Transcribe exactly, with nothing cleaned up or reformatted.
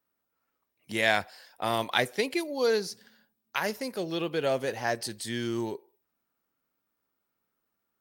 Yeah, um, I think it was I think a little bit of it had to do